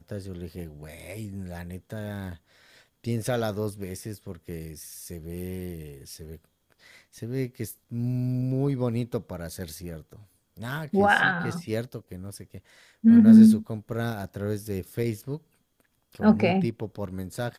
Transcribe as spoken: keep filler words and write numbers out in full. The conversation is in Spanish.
Yo le dije, güey, la neta, piénsala dos veces porque se ve, se ve, se ve que es muy bonito para ser cierto. Ah, que sí, que es Wow. cierto, que no sé qué. Bueno, hace su compra a través de Facebook con un Ok. tipo por mensaje